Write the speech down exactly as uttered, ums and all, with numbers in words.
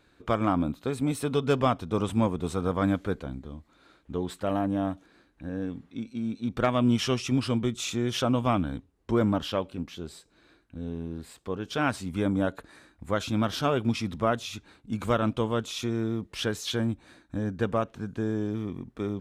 Parlament to jest miejsce do debaty, do rozmowy, do zadawania pytań, do, do ustalania i, i, i prawa mniejszości muszą być szanowane. Byłem marszałkiem przez spory czas i wiem, jak właśnie marszałek musi dbać i gwarantować przestrzeń debaty